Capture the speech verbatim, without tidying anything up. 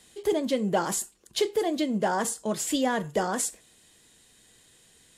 Chittaranjan Das. Chittaranjan Das or C R Das